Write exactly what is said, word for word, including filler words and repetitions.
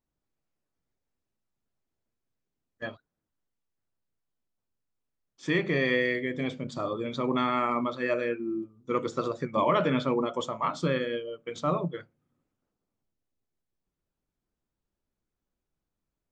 Sí, ¿qué, qué tienes pensado? ¿Tienes alguna, más allá del- de lo que estás haciendo ahora, tienes alguna cosa más eh, pensado o qué?